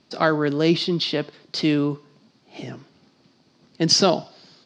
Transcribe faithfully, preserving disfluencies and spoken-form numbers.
our relationship to him. And so,